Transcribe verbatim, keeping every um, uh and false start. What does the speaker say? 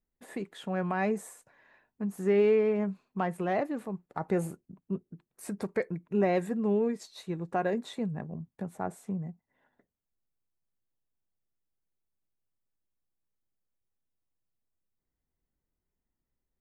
fiction, é mais, vamos dizer, mais leve, vamos- apes- se tu pe- leve no estilo Tarantino, né? Vamos pensar assim, né?